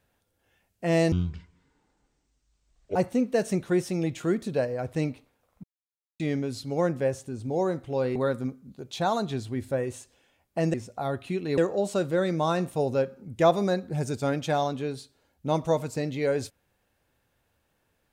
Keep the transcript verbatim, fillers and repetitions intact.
And I think that's increasingly true today. I think consumers, more investors, more employees, aware of the, the challenges we face, and these are acutely. They're also very mindful that government has its own challenges, nonprofits, N G Os.